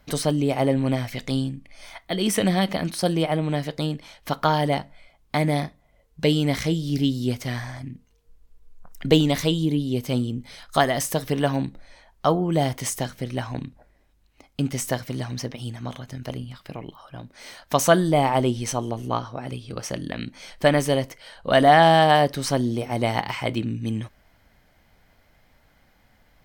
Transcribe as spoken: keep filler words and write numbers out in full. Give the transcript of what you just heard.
تصلي على المنافقين؟ أليس نهاك أن تصلي على المنافقين؟ فقال أنا بين خيريتان بين خيريتين، قال أستغفر لهم أو لا تستغفر لهم؟ إن تستغفر لهم سبعين مرة فلن يغفر الله لهم. فصلى عليه صلى الله عليه وسلم، فنزلت ولا تصلي على أحد منهم